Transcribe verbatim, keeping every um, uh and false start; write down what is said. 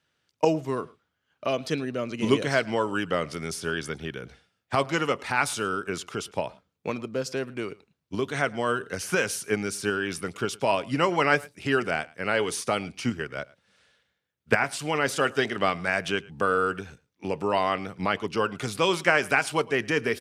over um, ten rebounds a game. Luka yes. had more rebounds in this series than he did. How good of a passer is Chris Paul? One of the best to ever do it. Luka had more assists in this series than Chris Paul. You know, when I hear that, and I was stunned to hear that, that's when I start thinking about Magic, Bird, LeBron, Michael Jordan, because those guys, that's what they did. They